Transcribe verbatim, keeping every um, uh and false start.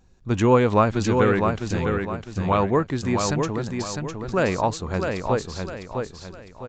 The joy of life is a very good thing, and while work is the essential, play also has its place.